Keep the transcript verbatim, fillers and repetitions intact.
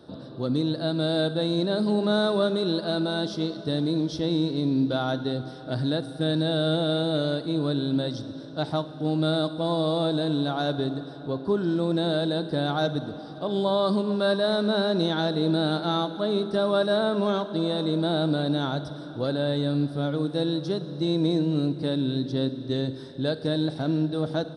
وملء ما بينهما وملء ما شئت من شيء بعد أهل الثناء والمجد أحق ما قال العبد وكلنا لك عبد. اللهم لا مانع لما أعطيت ولا معطي لما منعت ولا ينفع ذا الجد منك الجد. لك الحمد حتى